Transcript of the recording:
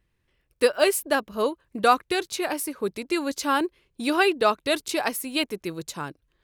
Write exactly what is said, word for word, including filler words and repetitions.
تہٕ أسۍ دَپہو ڈاکٹر چھِ اسہِ ہُتہِ تہِ وٕچھان یِہوے ڈاکٹر چھِ اسہِ ییٚتہِ تہِ وٕچھان۔